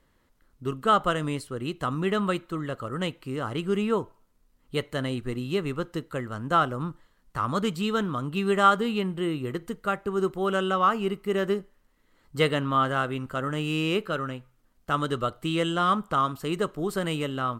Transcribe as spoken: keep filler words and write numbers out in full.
துர்கா பரமேஸ்வரி தம்மிடம் வைத்துள்ள கருணைக்கு அறிகுறியோ? எத்தனை பெரிய விபத்துக்கள் வந்தாலும் தமது ஜீவன் மங்கிவிடாது என்று எடுத்துக்காட்டுவது போலல்லவா இருக்கிறது. ஜெகன்மாதாவின் கருணையே கருணை. தமது பக்தியெல்லாம் தாம் செய்த பூசனையெல்லாம்